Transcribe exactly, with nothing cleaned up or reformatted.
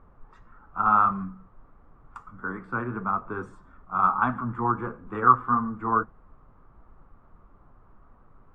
Um, I'm very excited about this. Uh, I'm from Georgia. They're from Georgia.